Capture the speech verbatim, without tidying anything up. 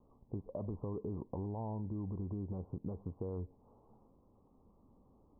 This episode is a long, dude, but it is necessary.